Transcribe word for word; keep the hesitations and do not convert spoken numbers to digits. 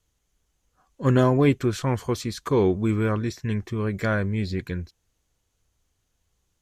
On our way to San Francisco, we were listening to reggae music and